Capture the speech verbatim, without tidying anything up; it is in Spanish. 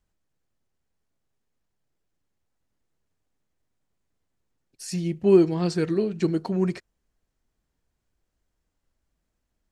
Sí, podemos hacerlo. Yo me comuniqué